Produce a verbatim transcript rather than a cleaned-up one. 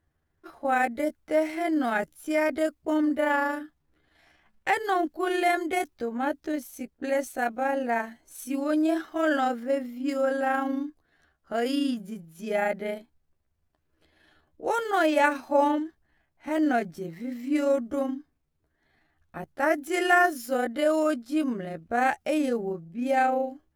xɔ aɖe te henɔ ati aɖe kpɔm ɖaa. Enɔ ŋku lém ɖe tomatosi kple sabala siwo nye xɔlɔ̃ veviwo la ŋu ɣeyiɣi didi aɖe. Wonɔ ya xɔm henɔ dze viviwo ɖom. Atadi la zɔ ɖe wo dzi mlɔeba eye wòbia wo.